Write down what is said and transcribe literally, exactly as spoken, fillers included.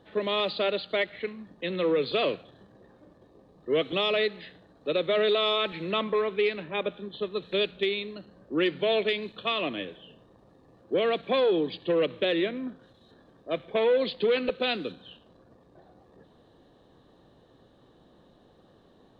From our satisfaction in the result, to acknowledge that a very large number of the inhabitants of the thirteen revolting colonies were opposed to rebellion, opposed to independence.